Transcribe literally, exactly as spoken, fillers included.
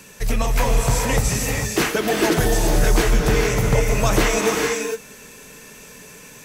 Taking my phones to snitches. They want my riches, they want me dead. Open my head up.